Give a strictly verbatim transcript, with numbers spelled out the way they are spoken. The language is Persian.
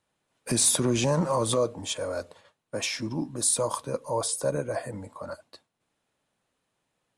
استروژن آزاد میشود و شروع به ساخت آستر رحم میکند.